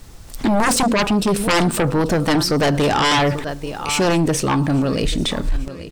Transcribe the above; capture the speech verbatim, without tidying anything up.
and most importantly, fun for both of them, so that they are assuring this long-term relationship.